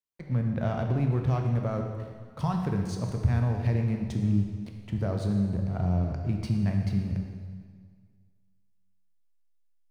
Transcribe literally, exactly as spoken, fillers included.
segment, uh, I believe we're talking about confidence of the panel heading into the two thousand eighteen nineteen